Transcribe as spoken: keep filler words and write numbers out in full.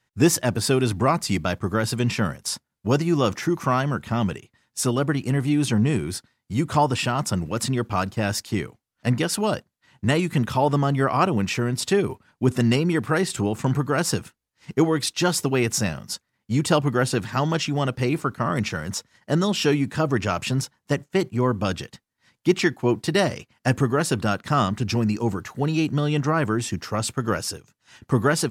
This episode is brought to you by Progressive Insurance. Whether you love true crime or comedy, celebrity interviews or news, you call the shots on what's in your podcast queue. And guess what? Now you can call them on your auto insurance too with the Name Your Price tool from Progressive. It works just the way it sounds. You tell Progressive how much you want to pay for car insurance, and they'll show you coverage options that fit your budget. Get your quote today at Progressive dot com to join the over twenty-eight million drivers who trust Progressive. Progressive